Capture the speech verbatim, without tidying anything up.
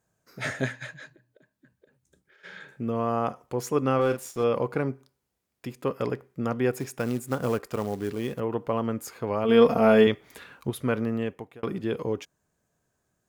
No a posledná vec, okrem týchto elekt- nabíjacích staníc na elektromobily, Europarlament schválil aj usmernenie, pokiaľ ide o